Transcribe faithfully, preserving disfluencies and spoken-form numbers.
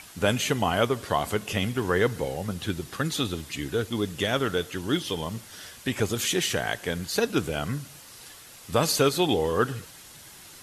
Then Shemaiah the prophet came to Rehoboam and to the princes of Judah who had gathered at Jerusalem because of Shishak, and said to them, Thus says the Lord,